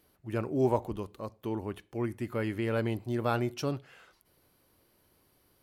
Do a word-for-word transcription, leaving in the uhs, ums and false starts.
ugyan óvakodott attól, hogy politikai véleményt nyilvánítson,